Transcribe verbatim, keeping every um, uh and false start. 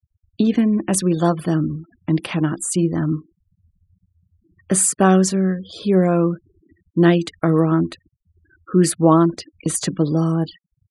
even as we love them and cannot see them. Espouser, hero, knight errant, whose wont is to belaud